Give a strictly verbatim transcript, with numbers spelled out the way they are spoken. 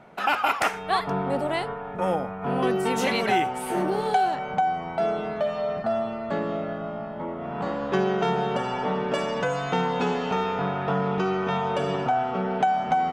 メドレー？もうジブリだ。すごい。